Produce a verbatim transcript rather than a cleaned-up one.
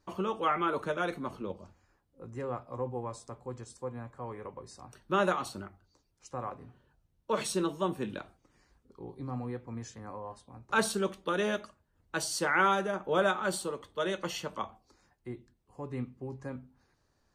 مخلوق وأعماله كذلك مخلوقة. Djela robova su također stvorena kao i robovi sami. ماذا أصنع؟ Šta radim? أحسن الظن في الله. Imamo lijepo mišljenje o Allahu subhanahu wa ta'ala. أسلك طريق السعادة ولا أسلك طريق الشقاء. I hodim putem